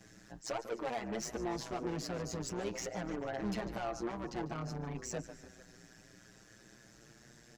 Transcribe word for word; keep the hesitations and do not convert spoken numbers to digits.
So I think what I miss the most about Minnesota is there's lakes everywhere, ten thousand, over ten thousand lakes.